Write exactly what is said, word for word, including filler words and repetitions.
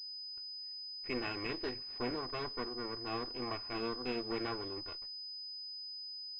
Finalmente, fue nombrado por el gobernador embajador de buena voluntad.